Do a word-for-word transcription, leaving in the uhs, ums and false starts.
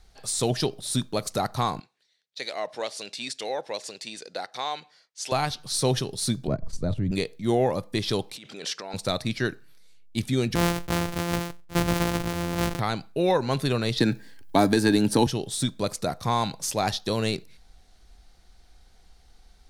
social suplex dot com. Check out our Pro Wrestling Tees store, pro wrestling tees dot com slash social suplex. That's where you can get your official Keeping It Strong style t-shirt. If you enjoy time or monthly donation by visiting social suplex dot com slash donate.